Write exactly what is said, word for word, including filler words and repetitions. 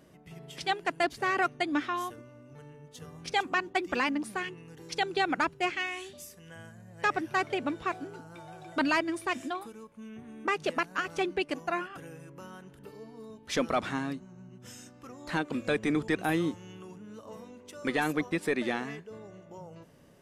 ខ្ញុំក៏ទៅផ្សាររកទិញម្ហូបខ្ញុំបានទិញបន្លែនឹងសាច់ខ្ញុំយកមកដល់ផ្ទះហើយក៏ប៉ុន្តែទីបំផុតបន្លែនឹងសាច់នោះបែរជាបាត់អស់ចេញពីកន្ត្រកខ្ញុំប្រាប់ហើយថាកុំទៅទីនោះទៀតអីម្យ៉ាងវិញទៀតសេរីយ៉ា